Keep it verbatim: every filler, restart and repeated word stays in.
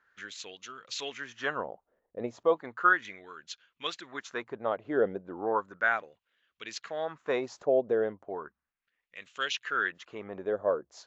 soldier's soldier, a soldier's general, and he spoke encouraging words, most of which they could not hear amid the roar of the battle, but his calm face told their import, and fresh courage came into their hearts.